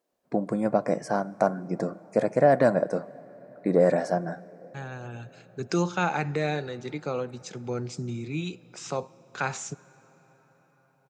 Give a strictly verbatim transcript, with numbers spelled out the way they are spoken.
bumbunya pakai santan gitu. Kira-kira ada nggak tuh di daerah sana? Nah, betul Kak ada. Nah, jadi kalau di Cirebon sendiri sop khas